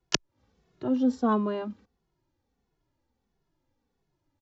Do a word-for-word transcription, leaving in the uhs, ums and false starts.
То же самое.